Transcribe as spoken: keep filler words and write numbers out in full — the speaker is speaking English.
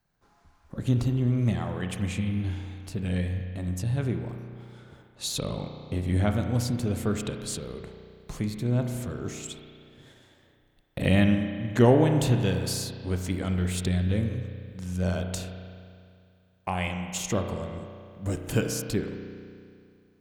We're continuing the outreach machine today, and it's a heavy one. So if you haven't listened to the first episode, please do that first. And go into this with the understanding that I am struggling with this too.